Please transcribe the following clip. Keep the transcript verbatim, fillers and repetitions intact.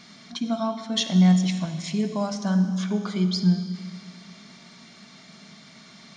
Der aktive Raubfisch ernährt sich von Vielborstern, Flohkrebsen